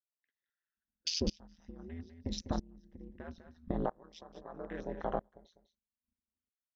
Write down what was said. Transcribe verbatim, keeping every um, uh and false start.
Sus acciones están inscritas en la Bolsa de Valores de Caracas.